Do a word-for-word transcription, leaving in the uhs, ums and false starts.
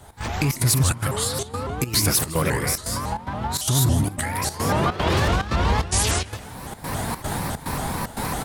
Estas manos, estas flores, son únicas.